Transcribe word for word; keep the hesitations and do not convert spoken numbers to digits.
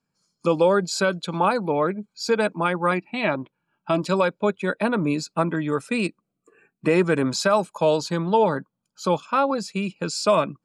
The Lord said to my Lord, sit at my right hand, until I put your enemies under your feet. David himself calls him Lord, so how is he his son?